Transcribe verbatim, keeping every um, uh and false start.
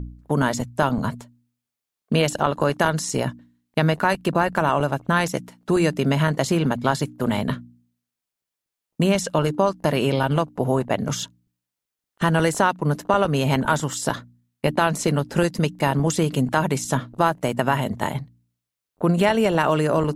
punaiset tangat. Mies alkoi tanssia, ja me kaikki paikalla olevat naiset tuijotimme häntä silmät lasittuneina. Mies oli poltteri-illan loppuhuipennus. Hän oli saapunut palomiehen asussa ja tanssinut rytmikkään musiikin tahdissa vaatteita vähentäen. Kun jäljellä oli ollut